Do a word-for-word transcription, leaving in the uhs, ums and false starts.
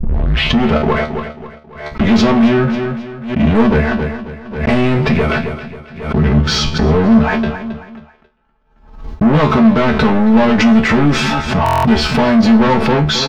Stay that way. Because I'm here, you're there. And together, we're gonna explore the night. Welcome back to Larger the Truth. This finds you well, folks.